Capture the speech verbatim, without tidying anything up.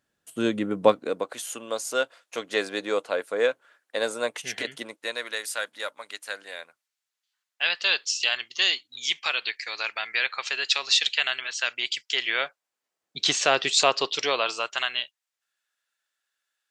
gibi bak- bakış sunması çok cezbediyor o tayfayı. En azından küçük Hı hı. etkinliklerine bile ev sahipliği yapmak yeterli yani. Evet evet, yani bir de iyi para döküyorlar. Ben bir ara kafede çalışırken hani mesela bir ekip geliyor. iki saat üç saat oturuyorlar zaten, hani